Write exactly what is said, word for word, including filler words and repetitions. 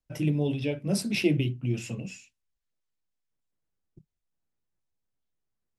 tatili mi olacak? Nasıl bir şey bekliyorsunuz?